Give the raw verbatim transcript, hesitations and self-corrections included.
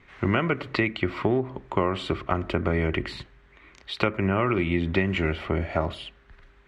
Remember to take your full course of antibiotics. Stopping early is dangerous for your health.